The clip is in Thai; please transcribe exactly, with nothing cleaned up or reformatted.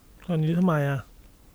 ตอนนี้ทำไมอ่ะ